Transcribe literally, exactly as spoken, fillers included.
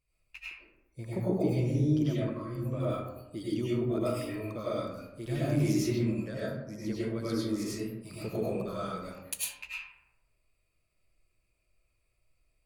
inkoko igira amahembe igiye kubaka inkoko irangiza ziri mu nda zijya kuba zuzuye inkoko mu kaga.